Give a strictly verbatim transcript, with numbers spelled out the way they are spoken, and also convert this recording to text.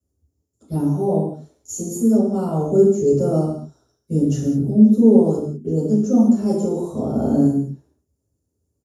然后其次的话，我会觉得远程工作人的状态就很